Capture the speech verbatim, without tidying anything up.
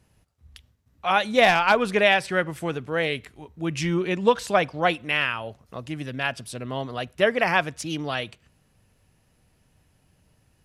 Uh, yeah, I was going to ask you right before the break, would you, it looks like right now, I'll give you the matchups in a moment, like they're going to have a team like